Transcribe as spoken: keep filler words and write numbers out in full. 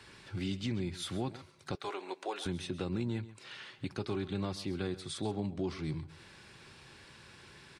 в единый свод, которым мы пользуемся доныне и который для нас является Словом Божиим.